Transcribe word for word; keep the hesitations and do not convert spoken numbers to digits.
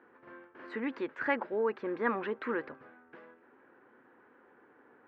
Celui qui est très gros et qui aime bien manger tout le temps.